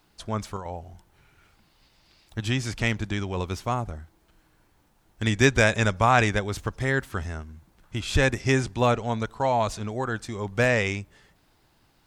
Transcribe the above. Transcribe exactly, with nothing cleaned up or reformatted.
It's once for all. Jesus came to do the will of his Father. And he did that in a body that was prepared for him. He shed his blood on the cross in order to obey